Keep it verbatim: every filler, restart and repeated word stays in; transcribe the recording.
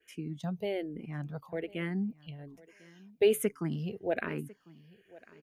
to jump in and record again. And basically, what I